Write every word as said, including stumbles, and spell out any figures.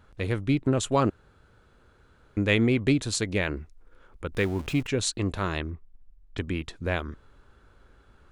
They have beaten us once. They may beat us again, but they will teach us in time to beat them.